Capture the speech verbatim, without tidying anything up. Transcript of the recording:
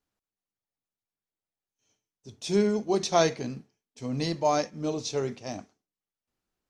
The two were taken to a nearby military camp.